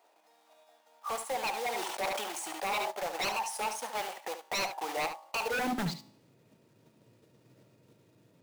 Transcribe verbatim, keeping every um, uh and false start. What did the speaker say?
José María Biscotti visitó el programa Socios del Espectáculo, Adrián